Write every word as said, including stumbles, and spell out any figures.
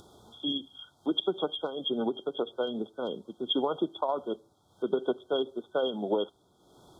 see which bits are changing and which bits are staying the same, because you want to target the bit that stays the same with